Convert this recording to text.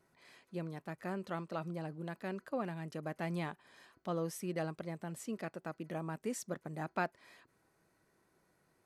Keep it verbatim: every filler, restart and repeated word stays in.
Ia menyatakan Trump telah menyalahgunakan kewenangan jabatannya. Pelosi dalam pernyataan singkat tetapi dramatis berpendapat